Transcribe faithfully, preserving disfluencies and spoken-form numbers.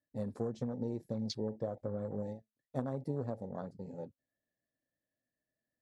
And fortunately, things worked out the right way. And I do have a livelihood.